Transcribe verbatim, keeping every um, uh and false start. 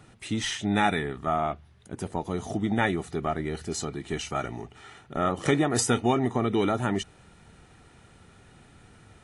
پیش نره و اتفاقای خوبی نیفته برای اقتصاد کشورمون. خیلی هم استقبال میکنه دولت همیشه